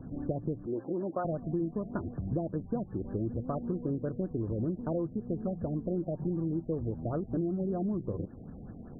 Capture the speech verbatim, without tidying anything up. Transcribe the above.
Și acest lucru nu pare atât de important, dar apreciați că însă faptul că interpretul român a reușit să facă amprenta timbrului său vocal în memoria multor.